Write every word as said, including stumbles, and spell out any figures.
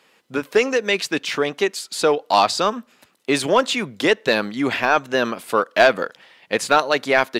The thing that makes the trinkets so awesome is once you get them, you have them forever. It's not like you have to